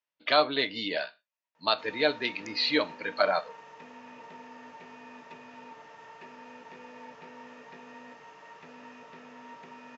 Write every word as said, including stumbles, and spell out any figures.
Cable guía. Material de ignición preparado.